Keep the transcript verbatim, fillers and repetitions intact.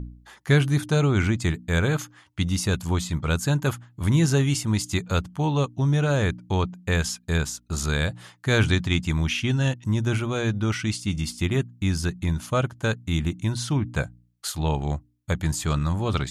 Каждый второй житель эр эф, пятьдесят восемь процентов, вне зависимости от пола, умирает от эс эс зэ, каждый третий мужчина не доживает до шестидесяти лет из-за инфаркта или инсульта. К слову, о пенсионном возрасте.